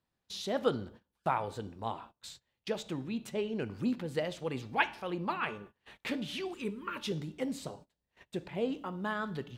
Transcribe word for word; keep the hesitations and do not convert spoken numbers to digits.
seven thousand marks just to retain and repossess what is rightfully mine. Can you imagine the insult? To pay a man that